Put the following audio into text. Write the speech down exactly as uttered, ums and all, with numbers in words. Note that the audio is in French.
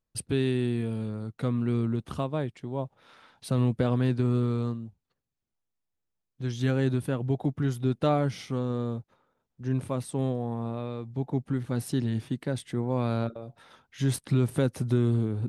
aspect euh, comme le, le travail, tu vois. Ça nous permet de, de, je dirais, de faire beaucoup plus de tâches euh, d'une façon euh, beaucoup plus facile et efficace, tu vois. Euh, juste le fait de,